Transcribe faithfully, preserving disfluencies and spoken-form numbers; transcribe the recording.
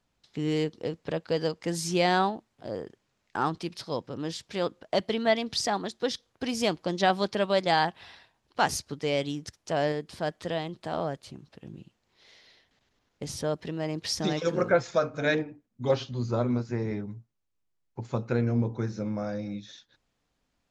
que eh, para cada ocasião eh, há um tipo de roupa, mas pre- a primeira impressão, mas depois, por exemplo, quando já vou trabalhar, pá, se puder ir de, ta- de fato de treino, está ótimo para mim. É só a primeira impressão Sim, é eu por que. acaso fato de treino gosto de usar, mas é o fato de treino é uma coisa mais.